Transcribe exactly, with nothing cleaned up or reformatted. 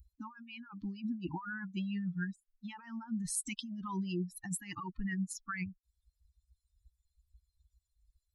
Though I may not believe in the order of the universe, yet I love the sticky little leaves as they open in spring.